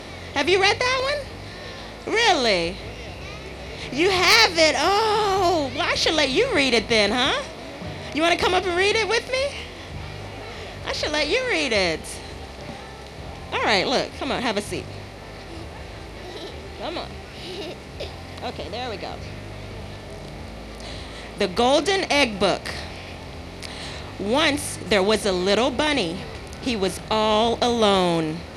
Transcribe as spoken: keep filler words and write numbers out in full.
Have you read that one? Really? You have it? Oh, well, I should let you read it then, huh? You want to come up and read it with me? I should let you read it. All right, look, come on, have a seat. Come on. Okay, there we go. The Golden Egg Book. Once there was a little bunny. He was all alone.